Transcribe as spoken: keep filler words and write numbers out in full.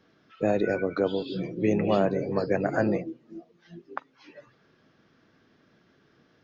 bari abagabo b intwari magana ane